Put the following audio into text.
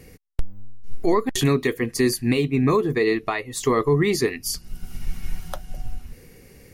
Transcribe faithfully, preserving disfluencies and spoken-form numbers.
Organizational differences may be motivated by historical reasons.